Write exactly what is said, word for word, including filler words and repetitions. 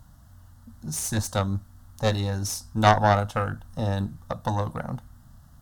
system that is not monitored and below ground.